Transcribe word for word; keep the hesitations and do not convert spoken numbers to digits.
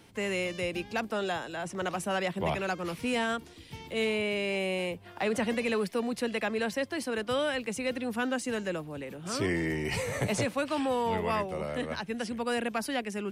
De, de Eric Clapton, la, la semana pasada había gente Buah. que no la conocía. Eh, hay mucha gente que le gustó mucho el de Camilo sexto y sobre todo el que sigue triunfando ha sido el de los boleros, ¿eh? Sí. Ese fue como, wow, haciendo así un poco de repaso ya que es el último.